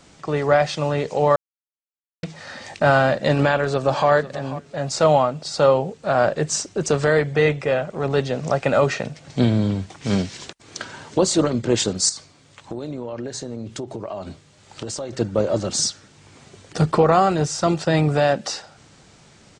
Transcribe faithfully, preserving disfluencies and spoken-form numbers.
rationally, or uh, in matters of the heart, and, and so on. So uh, it's, it's a very big uh, religion, like an ocean. Mm-hmm. What's your impressions when you are listening to Quran recited by others? The Quran is something that